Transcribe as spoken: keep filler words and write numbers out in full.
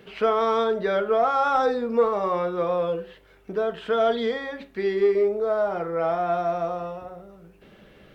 Sant Gerard Modors del cel i espingarrat.